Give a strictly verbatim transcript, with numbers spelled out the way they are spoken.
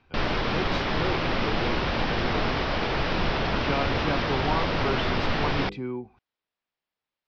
John chapter one, verses twenty-two